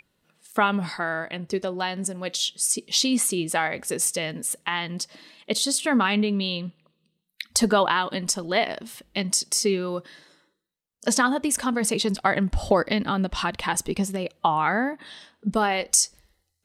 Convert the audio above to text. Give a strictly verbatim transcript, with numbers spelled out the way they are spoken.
from her and through the lens in which she sees our existence. And it's just reminding me to go out and to live and to, it's not that these conversations are important on the podcast, because they are, but